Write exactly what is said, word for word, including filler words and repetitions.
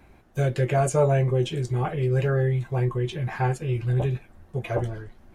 The Dagaza language is not a literary language and has a limited vocabulary.